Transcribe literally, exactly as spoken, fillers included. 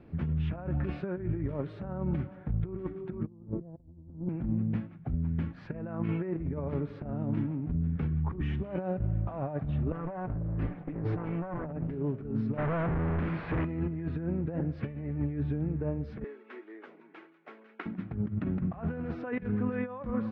Şarkı söylüyorsam durup dururken, selam veriyorsam kuşlara, ağaçlara, insanlara, yıldızlara, senin yüzünden, senin yüzünden sevgilim. Adını sayıklıyorsam